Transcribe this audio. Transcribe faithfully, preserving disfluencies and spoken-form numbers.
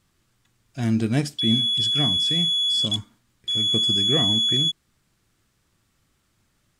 And the next pin is ground, see? So if I go to the ground pin,